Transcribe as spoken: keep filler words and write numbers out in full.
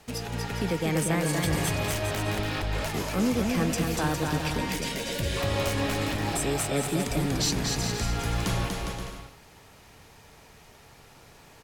wieder gerne sein möchte. Die ungekannte Farbe, die klingt. Sie ist erbietend.